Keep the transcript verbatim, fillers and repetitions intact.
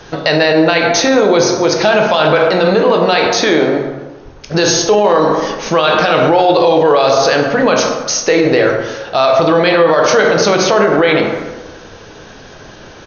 And then night two was, was kind of fun, but in the middle of night two, this storm front kind of rolled over us and pretty much stayed there uh, for the remainder of our trip, and so it started raining.